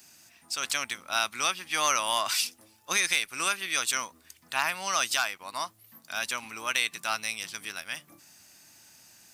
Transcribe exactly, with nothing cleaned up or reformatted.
Soကျွန်တော် blue ဖြစ်ပြောတော့ okay okay blue ဖြစ်ပြောကျွန်တော် diamond တော့ရရပေါ့နော်အဲကျွန်တော် blue ရဲ့ data name ကြီးလွှတ်ပြလိုက်မယ်